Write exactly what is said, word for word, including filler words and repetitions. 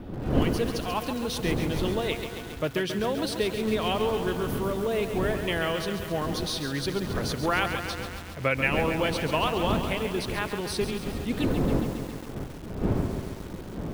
points that it's often mistaken as a lake. But there's no mistaking the Ottawa River for a lake where it narrows and forms a series of impressive rapids. About an hour west of Ottawa, Canada's capital city, you can...